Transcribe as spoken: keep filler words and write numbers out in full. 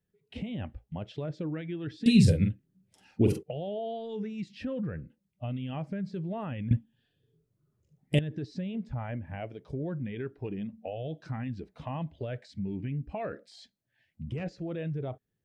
camp, much less a regular season, with all these children on the offensive line, and at the same time have the coordinator put in all kinds of complex moving parts. Guess what ended up